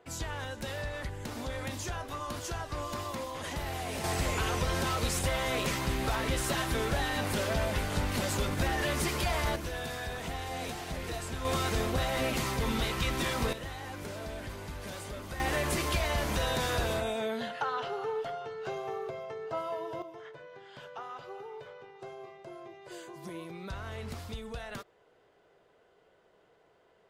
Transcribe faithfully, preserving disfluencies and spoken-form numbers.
each other, we're in trouble, trouble. Hey, I will always stay by your side forever, 'cause we're better together. Hey, there's no other way, we'll make it through whatever, 'cause we're better together. Oh, oh, oh, oh. Remind me when I'm